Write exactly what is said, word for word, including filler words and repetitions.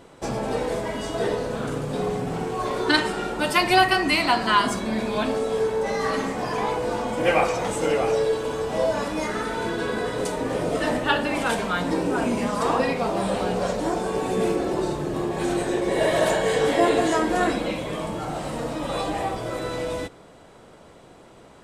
Ma c'è anche la candela al naso, come vuole. Se ne va, se ne va. Guarda, devi fare che mangi. Devi fare che mangi.